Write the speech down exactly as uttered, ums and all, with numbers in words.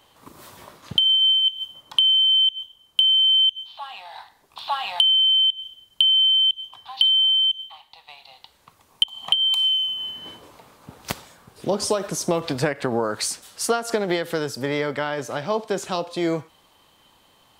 Looks like the smoke detector works. So that's gonna be it for this video, guys. I hope this helped you